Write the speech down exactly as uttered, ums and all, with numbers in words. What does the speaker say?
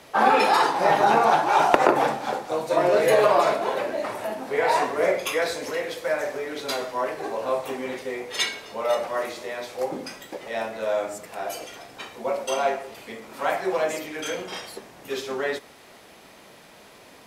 We have some great, we have some great Hispanic leaders in our party that will help communicate what our party stands for. And uh, uh, what, what I, frankly, what I need you to do is to raise